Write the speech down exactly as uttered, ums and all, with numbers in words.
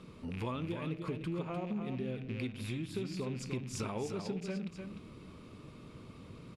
Wollen wir eine Kultur haben, in der gibt Süßes, sonst gibt Saures im Zentrum?